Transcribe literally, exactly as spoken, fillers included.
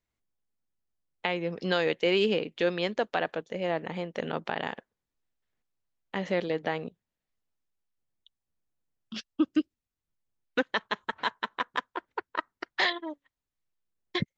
Ay, Dios mío. No, yo te dije, yo miento para proteger a la gente, no para hacerles daño.